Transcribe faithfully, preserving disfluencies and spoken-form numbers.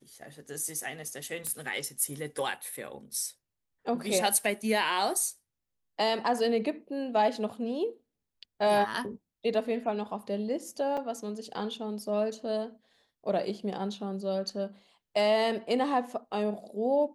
Ich, also das ist eines der schönsten Reiseziele dort für uns. Und wie Okay. schaut's bei dir aus? Ähm, also in Ägypten war ich noch nie. Ähm, Ja. Steht auf jeden Fall noch auf der Liste, was man sich anschauen sollte oder ich mir anschauen sollte. Ähm, innerhalb von Europa.